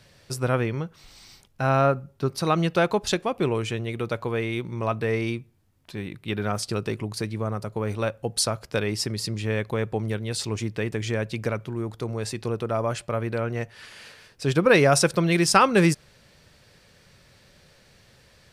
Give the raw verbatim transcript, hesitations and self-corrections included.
Zdravím. A docela mě to jako překvapilo, že někdo takovej mladý, jedenáctiletý kluk se dívá na takovejhle obsah, který si myslím, že jako je poměrně složitý, takže já ti gratuluju k tomu, jestli tohle to dáváš pravidelně. Jsi dobrý, já se v tom někdy sám nevyznám.